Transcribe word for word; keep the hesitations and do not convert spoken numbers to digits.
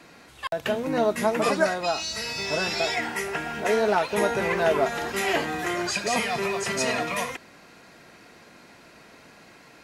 Chẳng nào thắng không này bà. Đấy là lạc cái mặt tình này bà.